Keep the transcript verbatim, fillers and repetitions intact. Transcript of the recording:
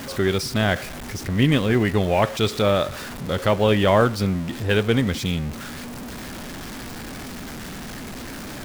Let's go get a snack. Because conveniently, we can walk just uh, a couple of yards and hit a vending machine.